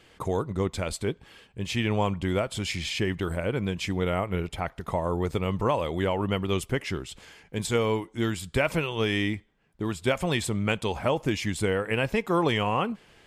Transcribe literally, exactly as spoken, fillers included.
court and go test it. And she didn't want him to do that, so she shaved her head, and then she went out and attacked a car with an umbrella. We all remember those pictures. And so there's definitely there was definitely some mental health issues there. And I think early on,